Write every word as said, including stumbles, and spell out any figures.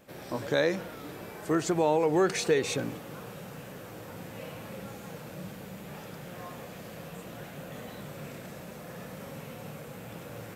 Okay? First of all, a workstation.